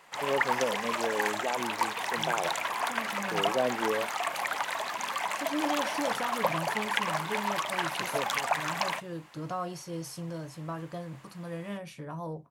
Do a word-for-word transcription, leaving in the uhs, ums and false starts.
生活成本那个压力就更大了。嗯、我感觉。就是因为那个社交会比较丰富嘛，就你也可以去然后去得到一些新的情报，就跟不同的人认识，然后